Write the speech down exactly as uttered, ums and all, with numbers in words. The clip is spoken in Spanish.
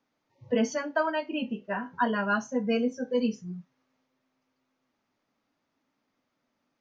presenta una crítica a la base del esoterismo.